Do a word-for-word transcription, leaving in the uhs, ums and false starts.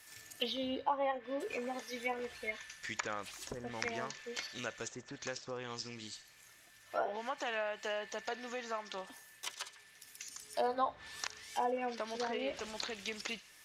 J'ai eu arrière-goût et mordivernifère. Putain, tellement bien. On a passé toute la soirée en zombie. Ouais. Au moment, t'as pas de nouvelles armes, toi? Euh, non. Allez, on t'as montré, t'as montré le gameplay